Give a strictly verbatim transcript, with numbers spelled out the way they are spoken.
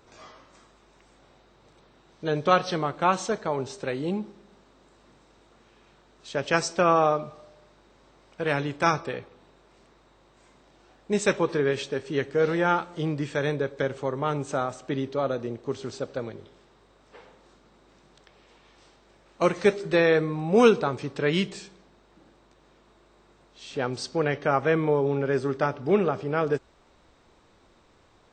Ne întoarcem acasă ca un străin și această realitate ni se potrivește fiecăruia, indiferent de performanța spirituală din cursul săptămânii. Oricât de mult am fi trăit și am spune că avem un rezultat bun la final de